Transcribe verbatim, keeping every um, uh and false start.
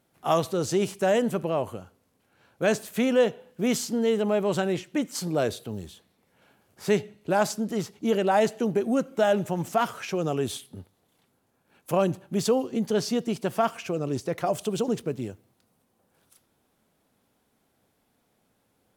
aus der Sicht der Endverbraucher. Weißt, viele wissen nicht einmal, was eine Spitzenleistung ist. Sie lassen das, ihre Leistung beurteilen vom Fachjournalisten. Freund, wieso interessiert dich der Fachjournalist? Der kauft sowieso nichts bei dir.